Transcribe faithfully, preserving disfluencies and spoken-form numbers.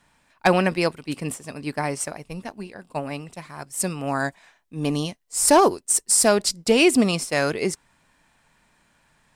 I want to be able to be consistent with you guys. So I think that we are going to have some more mini-sodes. So today's mini-sode is